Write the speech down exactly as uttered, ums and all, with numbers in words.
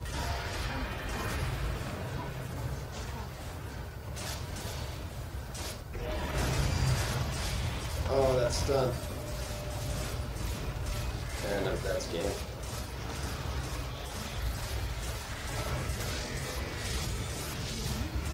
Oh, that's done. And that's game.